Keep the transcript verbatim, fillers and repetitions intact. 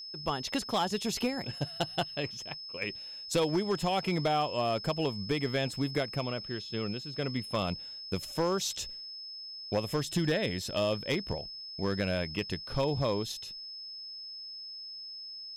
a bunch because closets are scary. Exactly. So we were talking about uh, a couple of big events we've got coming up here soon, and this is going to be fun. The first, well, the first two days of April, we're going to get to co-host